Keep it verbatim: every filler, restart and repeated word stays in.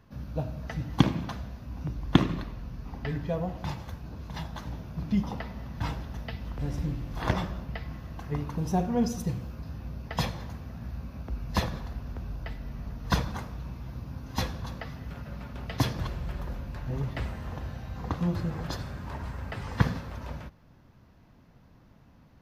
Là, si. Et le pied avant. Pique. Et comme c'est un peu le même système. Allez. Comment ça ?